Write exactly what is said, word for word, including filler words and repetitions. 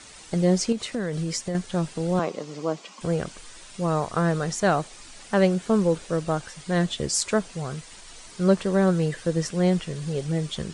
and as he turned he snapped off the light of his electric lamp, while I myself, having fumbled for a box of matches, struck one, and looked around me for this lantern he had mentioned.